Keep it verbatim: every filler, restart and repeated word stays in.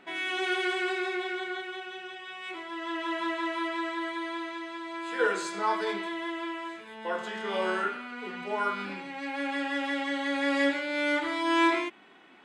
Here's nothing particular important.